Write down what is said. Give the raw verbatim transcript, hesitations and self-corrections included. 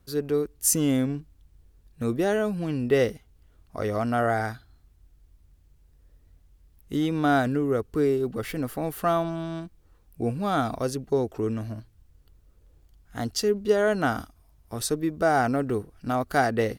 dze do team na obiara hun dɛ ɔyɛ ɔnara. Iyi ma no wura pue bɔhwe no fɔmfram wɔ hu a ɔdze bɔɔ kuro no ho. Ankyɛ biara na ɔsɔ bi baa no do na ɔkaa dɛ